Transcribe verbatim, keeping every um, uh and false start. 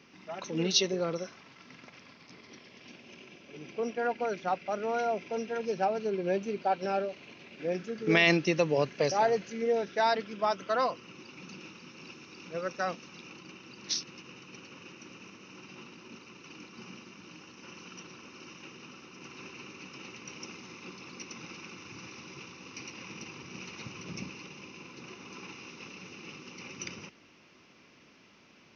नीचे से गाड़ मेहनती तो बहुत पैसा। साढ़े तीन और चार की बात करो, मैं बताऊं।